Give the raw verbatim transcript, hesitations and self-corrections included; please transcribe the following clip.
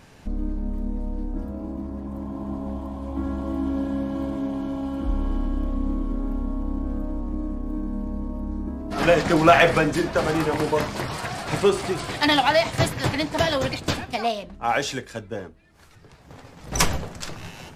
طلعت ولاعب بنزين ثمانين يا ابو بكر. حفظتي؟ انا لو عليا حفظت، لكن انت بقى لو رجعت في الكلام اعيش لك خدام.